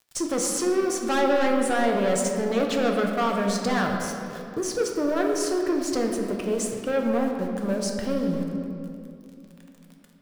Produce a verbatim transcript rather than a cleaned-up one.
To the serious vital anxiety as to the nature of her father's doubts, this was the one circumstance of the case that gave Margaret the most pain.